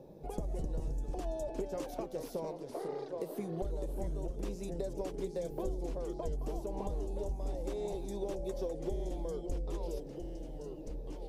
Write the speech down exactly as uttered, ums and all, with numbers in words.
Bitch, I'm talking some. If he run up on the Beezy, that's gon' get that boom hurt. Put some money on my head, you gon' get your boom hurt.